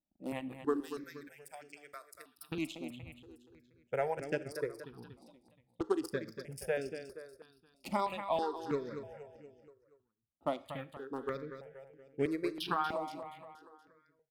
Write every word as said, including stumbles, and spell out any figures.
And we're mainly going to be talking about temptation, but I want to set the stage. Look what he says. He says, count it all joy. Right, my brother, when you meet trials,